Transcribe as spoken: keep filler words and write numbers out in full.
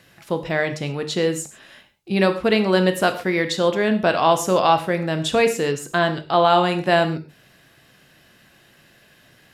mindful parenting, which is, you know, putting limits up for your children, but also offering them choices and allowing them